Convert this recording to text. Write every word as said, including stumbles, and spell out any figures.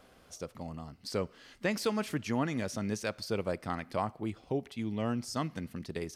stuff going on. So thanks so much for joining us on this episode of Iconic Talk. We hoped you learned something from today's